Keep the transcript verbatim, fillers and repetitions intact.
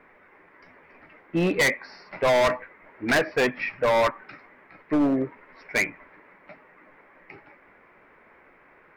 ex dot message dot to string.